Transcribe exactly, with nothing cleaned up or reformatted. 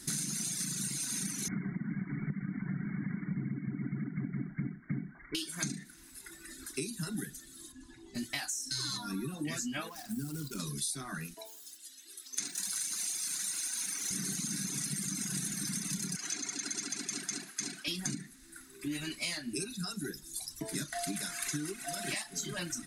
eight hundred. eight hundred? An S. Uh, you know what? There's no F. None of those. Sorry. eight hundred. We have an N. eight hundred. Yep, we got two letters. Yeah, two N's.